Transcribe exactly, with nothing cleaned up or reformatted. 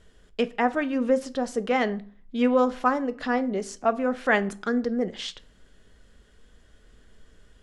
If ever you visit us again, you will find the kindness of your friends undiminished.